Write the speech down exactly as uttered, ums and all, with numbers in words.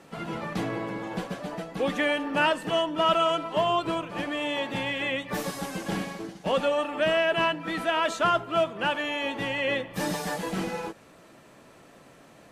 Bugün mazlumların odur ümidi, odur veren bize şadlık nevidi.